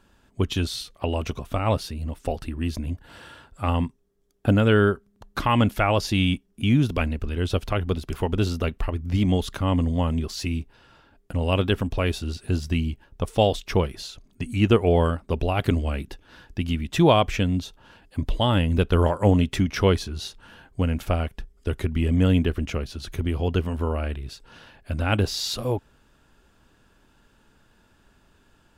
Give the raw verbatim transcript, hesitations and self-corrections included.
which is a logical fallacy, you know, faulty reasoning. Um, another common fallacy used by manipulators, I've talked about this before, but this is like probably the most common one you'll see in a lot of different places, is the, the false choice, the either or, the black and white. They give you two options, implying that there are only two choices, when in fact there could be a million different choices. It could be a whole different varieties. And that is so